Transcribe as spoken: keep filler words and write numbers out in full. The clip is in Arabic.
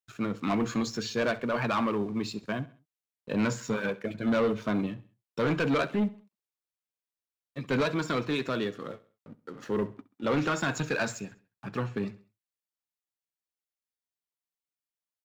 في معمول في نص الشارع كده، واحد عمله ومشي، فاهم؟ الناس كانت مهتمه قوي بالفن يعني. طب انت دلوقتي انت دلوقتي مثلا قلت لي ايطاليا في, في اوروبا، لو انت مثلا هتسافر اسيا هتروح فين؟